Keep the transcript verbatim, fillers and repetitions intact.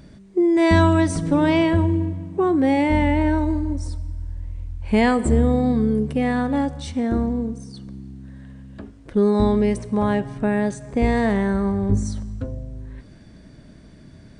Não exprime romance, held on got a chance, promised my first dance.